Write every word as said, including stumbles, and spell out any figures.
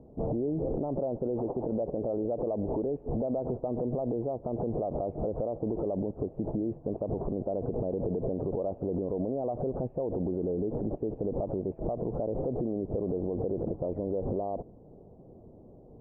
ei, n-am prea înțeles de ce trebuia centralizată la București, de-abia dacă s-a întâmplat deja, s-a întâmplat. Aș prefera să ducă la bun sfârșit ei și să înceapă furnizarea cât mai repede pentru orașele din România, la fel ca și autobuzele electrice, cele patruzeci și patru, care tot din Ministerul Dezvoltării trebuie să ajungă la